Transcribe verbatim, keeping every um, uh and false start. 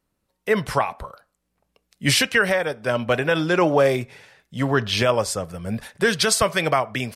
improper. You shook your head at them, but in a little way, you were jealous of them. And there's just something about being